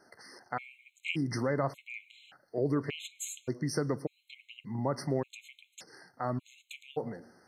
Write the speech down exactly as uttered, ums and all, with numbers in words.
right off. Older patients, like we said before, much more um, development.